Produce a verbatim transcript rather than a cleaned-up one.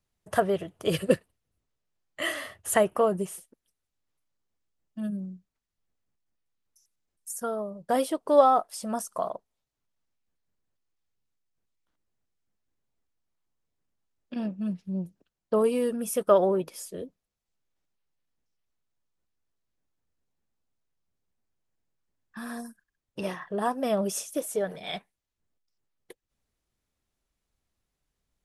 食べるっていう最高です。うん。そう。外食はしますか？うんうんうん。どういう店が多いです？あー、いや、ラーメン美味しいですよね。